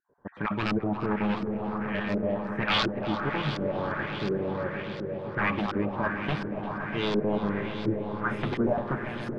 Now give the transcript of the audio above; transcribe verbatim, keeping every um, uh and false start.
l'abbonamento serale tutto che siamo di questo e questo